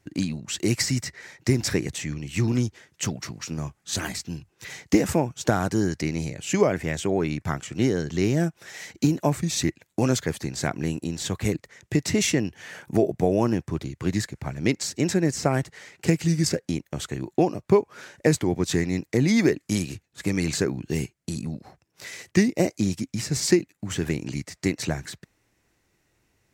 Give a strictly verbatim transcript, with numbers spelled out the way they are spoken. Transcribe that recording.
E U's exit den treogtyvende juni to tusind og seksten. Derfor startede denne her syvoghalvfjerds-årige pensionerede lærer en officiel underskriftsindsamling, en såkaldt petition, hvor borgerne på det britiske parlaments internetsite kan klikke sig ind og skrive under på, at Storbritannien alligevel ikke skal melde sig ud af E U. Det er ikke i sig selv usædvanligt, den slags